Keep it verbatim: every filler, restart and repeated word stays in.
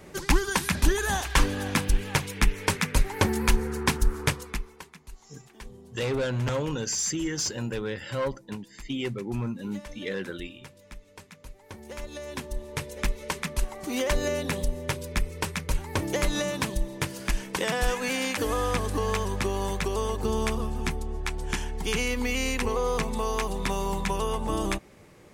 They were known as seers and they were held in fear by women and the elderly. Yeah, we go, go, go, go, go. Give me more, more, more, more, more.